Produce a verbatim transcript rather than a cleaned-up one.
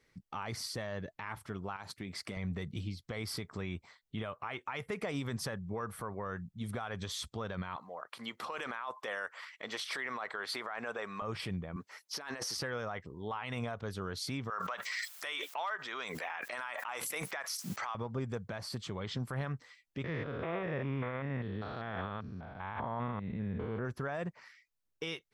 I said after last week's game that he's basically, you know, I, I think I even said word for word, you've got to just split him out more. Can you put him out there and just treat him like a receiver? I know they motioned him. It's not necessarily like lining up as a receiver, but they are doing that. And I, I think that's probably the best situation for him because thread, it